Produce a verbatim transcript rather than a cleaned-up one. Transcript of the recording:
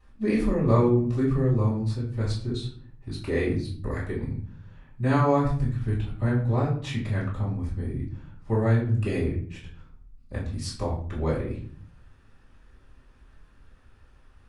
"Leave her alone, leave her alone," said Festus, his gaze blackening. "Now I think of it, I am glad she can't come with me, for I am engaged." And he stalked away.